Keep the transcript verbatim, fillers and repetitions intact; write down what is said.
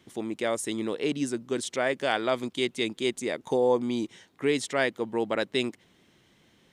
for Miguel saying, you know, Eddie's a good striker. I love Nketiah. Nketiah, call me. Great striker, bro. But I think